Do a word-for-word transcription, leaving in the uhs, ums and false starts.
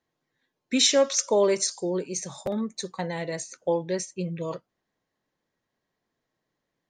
Bishop's College School is home to Canada's oldest indoor